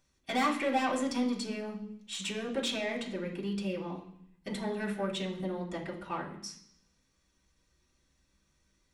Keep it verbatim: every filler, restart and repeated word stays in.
And after that was attended to, she drew up a chair to the rickety table and told her fortune with an old deck of cards.